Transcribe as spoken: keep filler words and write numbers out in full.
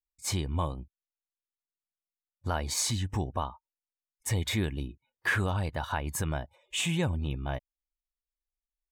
解梦。来西部吧，在这里，可爱的孩子们需要你们。